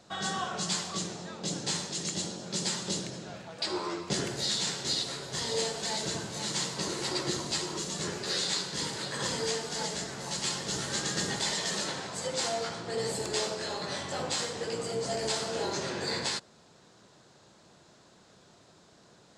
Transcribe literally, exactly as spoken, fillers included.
Don't look at things like a